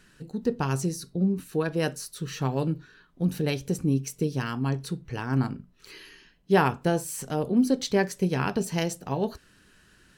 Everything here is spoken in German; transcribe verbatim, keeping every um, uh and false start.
Eine gute Basis, um vorwärts zu schauen und vielleicht das nächste Jahr mal zu planen. Ja, das äh, umsatzstärkste Jahr, das heißt auch,